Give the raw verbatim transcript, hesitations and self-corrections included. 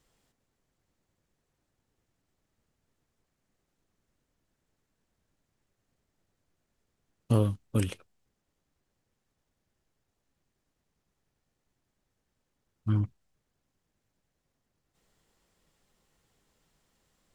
اه، قولي. مم.